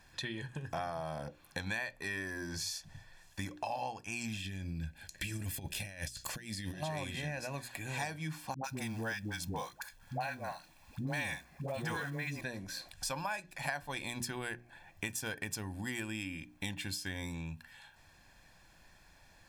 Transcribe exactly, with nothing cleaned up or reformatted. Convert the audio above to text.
to you. uh, and that is the all Asian beautiful cast, Crazy Rich oh, Asians. Yeah, that looks good. Have you fucking read this book? I have not. Man, well, do amazing things. So I'm like halfway into it. It's a it's a really interesting